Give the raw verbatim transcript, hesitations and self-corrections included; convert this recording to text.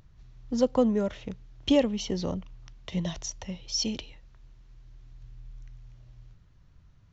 закон мерфи первый сезон двенадцатая серия